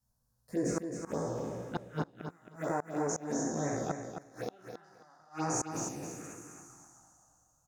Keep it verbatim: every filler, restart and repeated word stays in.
control